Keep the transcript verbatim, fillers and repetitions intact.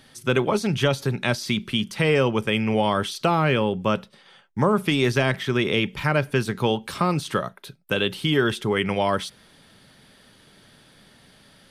that it wasn't just an S C P tale with a noir style, but Murphy is actually a pataphysical construct that adheres to a noir style.